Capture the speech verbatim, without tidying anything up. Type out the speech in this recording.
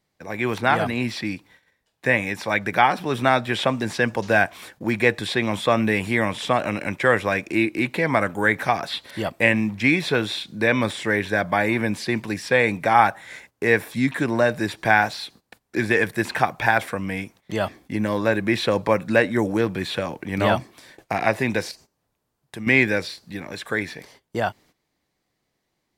Like, it was not yeah. an easy thing. It's like the gospel is not just something simple that we get to sing on Sunday here on on, on church. Like, it, it came at a great cost. Yep. And Jesus demonstrates that by even simply saying, God, if you could let this pass, is if this cup pass from me, yeah, you know, let it be so, but let your will be so, you know. Yeah. I, I think that's, to me, that's, you know, it's crazy. Yeah.